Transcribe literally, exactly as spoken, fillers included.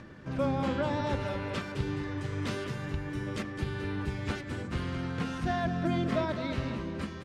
Forever. Separate body.